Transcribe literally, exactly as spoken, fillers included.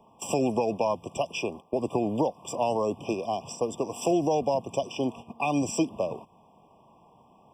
full roll bar protection, what they call R O P S, R O P S. So it's got the full roll bar protection and the seat belt.